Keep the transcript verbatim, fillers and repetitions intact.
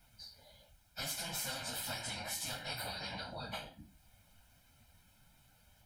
Distant sounds of fighting still echoed in the wood.